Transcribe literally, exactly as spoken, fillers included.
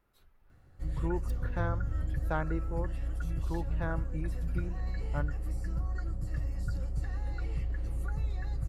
Crookham, Sandyford, Crookham Eastfield, and